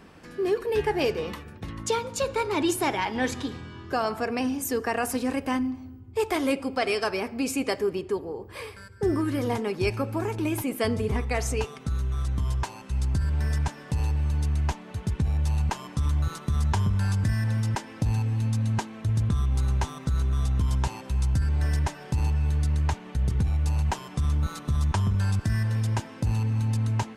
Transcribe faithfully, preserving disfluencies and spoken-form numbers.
Neuk nahi gabe ere. Txantxetan ari zara, noski. Konforme, zuk arrazo jorretan. Eta leku paregabeak bizitatu ditugu. Gure lan oieko porrak lez izan dira kasik.